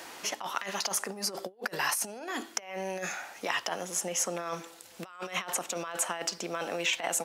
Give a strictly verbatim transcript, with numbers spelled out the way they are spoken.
Auch einfach das Gemüse roh gelassen, denn ja, dann ist es nicht so eine warme, herzhafte Mahlzeit, die man irgendwie schwer essen